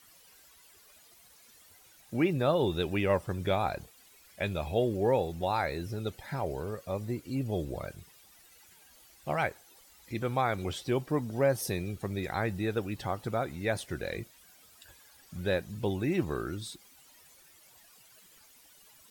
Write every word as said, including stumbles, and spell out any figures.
We know that we are from God, and the whole world lies in the power of the evil one. All right, keep in mind, we're still progressing from the idea that we talked about yesterday, that believers